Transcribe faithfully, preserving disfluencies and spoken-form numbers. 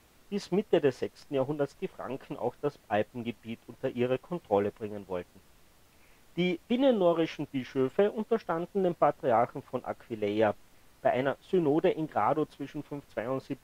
Bis Mitte des sechsten Jahrhunderts die Franken auch das Alpengebiet unter ihre Kontrolle bringen wollten. Die binnennorischen Bischöfe unterstanden dem Patriarchen von Aquileia bei einer Synode in Grado zwischen fünfhundertzweiundsiebzig